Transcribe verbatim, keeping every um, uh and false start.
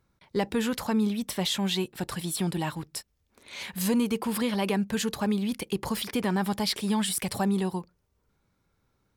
La Peugeot trois mille huit va changer votre vision de la route. Venez découvrir la gamme Peugeot trois mille huit et profitez d'un avantage client jusqu'à trois mille euros.